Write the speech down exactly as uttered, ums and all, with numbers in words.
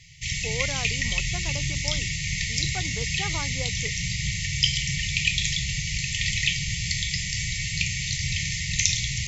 போராடி மொத்த கடைக்கு போய் சீப் அண்ட் பெஸ்டா வாங்கியாச்சு.